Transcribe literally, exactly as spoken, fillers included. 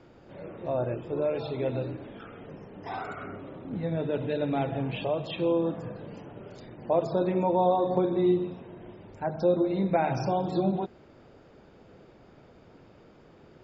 آره خدا رو شکر یه مقدار دل مردم شاد شد. پارسال این موقع کلی حتی روی این بحثام زوم بود.